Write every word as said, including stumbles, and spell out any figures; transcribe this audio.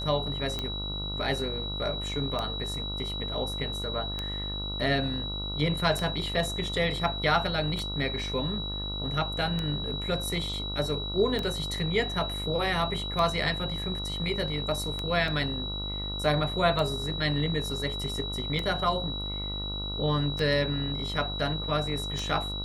tauchen. Ich weiß nicht, ob also bei Schwimmbahn ein bisschen dich mit auskennst, aber ähm, jedenfalls habe ich festgestellt, ich habe jahrelang nicht mehr geschwommen und habe dann plötzlich, also ohne dass ich trainiert habe, vorher habe ich quasi einfach die fünfzig Meter, die, was so vorher mein, sagen wir mal, vorher war so mein Limit so sechzig, siebzig Meter tauchen. Und ähm, ich habe dann quasi es geschafft,